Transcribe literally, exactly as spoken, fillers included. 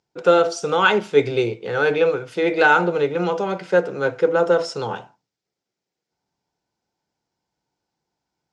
طرف صناعي في رجليه، يعني هو رجليه في رجل عنده من رجليه مقطوعة مركب فيها مركب لها طرف صناعي.